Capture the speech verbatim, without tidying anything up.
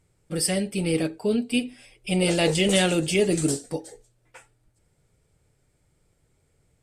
Presenti nei racconti e nella genealogia del gruppo.